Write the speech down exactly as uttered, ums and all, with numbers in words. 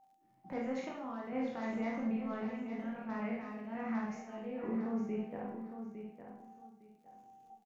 پزشک معالج وضعیت بیماری زیدان را برای پسر هفت ساله‌ی او توضیح داد.